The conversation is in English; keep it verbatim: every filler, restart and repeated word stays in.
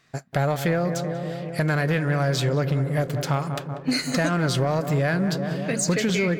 Battlefield, and then I didn't realize you're looking at the top down as well at the end, which was really